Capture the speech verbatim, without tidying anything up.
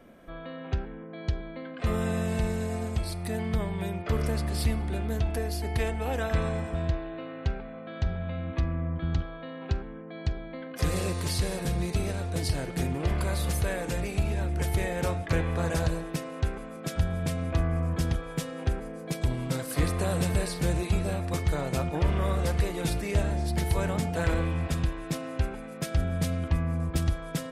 No es que no me importa, es que simplemente sé que lo hará. De que se debería pensar que nunca sucedería, prefiero preparar una fiesta de despedida por cada uno de aquellos días que fueron tan